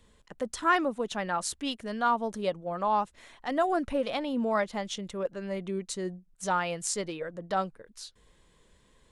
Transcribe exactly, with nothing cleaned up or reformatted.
At the time of which I now speak, the novelty had worn off, and no one paid any more attention to it than they do to Zion City or the Dunkards.